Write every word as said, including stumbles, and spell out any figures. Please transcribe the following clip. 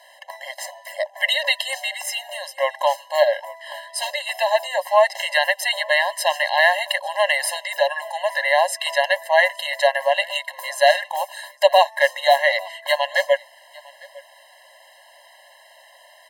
भेज सकती है। वीडियो देखिए बीबीसी न्यूज़ डॉट कॉम पर। सऊदी इत्तेहादी अफवाज की जानिब से ये बयान सामने आया है कि उन्होंने सऊदी दारुल हुकूमत रियाज की जानिब फायर किए जाने वाले एक मिसाइल को तबाह कर दिया है। यमन में